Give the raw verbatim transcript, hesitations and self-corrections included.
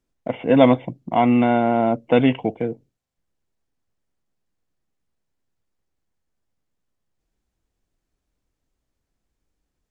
أسئلة مثلا عن آه، التاريخ وكده.